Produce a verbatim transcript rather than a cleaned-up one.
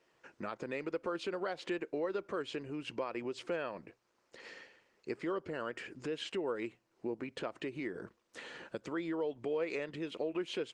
not the name of the person arrested or the person whose body was found. If you're a parent, this story will be tough to hear. A three-year-old boy and his older sister